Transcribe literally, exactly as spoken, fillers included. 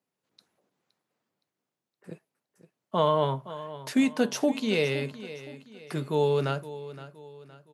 어, 트위터 초기에 그거 나